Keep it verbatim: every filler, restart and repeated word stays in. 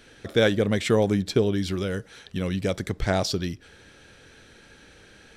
Like that, you got to make sure all the utilities are there. You know, you got the capacity.